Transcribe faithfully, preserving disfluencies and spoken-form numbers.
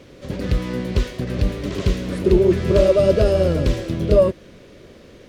Струй провода.